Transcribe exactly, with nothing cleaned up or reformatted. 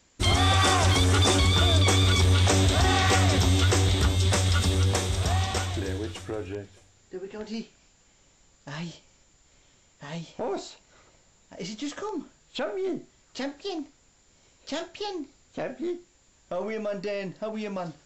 Blair Witch Project. There we go, Dee. Aye. Aye. Horse. Is it just come? Champion. Champion. Champion. Champion. How are you, man, Dan? How are you, man?